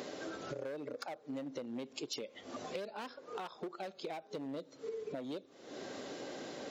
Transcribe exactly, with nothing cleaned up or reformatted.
rel rap nenten mit kiche er ah ah huk al ki apten net mayep